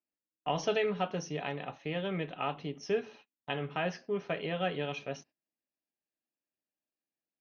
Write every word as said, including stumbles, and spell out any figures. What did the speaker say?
Außerdem hatte sie eine Affäre mit Artie Ziff, einem High-School-Verehrer ihrer Schwester.